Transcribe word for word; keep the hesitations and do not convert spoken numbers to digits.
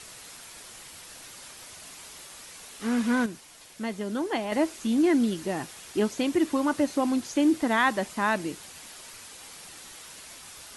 Uhum. Mas eu não era assim, amiga. Eu sempre fui uma pessoa muito centrada, sabe?